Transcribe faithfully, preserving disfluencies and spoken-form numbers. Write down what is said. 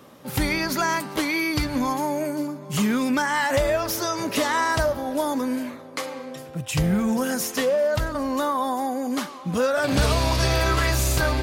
Feels like being home. You might have some kind of a woman, but you are still alone. But I know